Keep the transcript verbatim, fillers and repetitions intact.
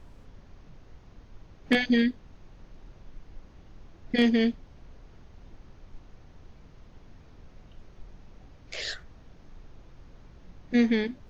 हुँ, हुँ। हुँ, हुँ। हुँ, हुँ।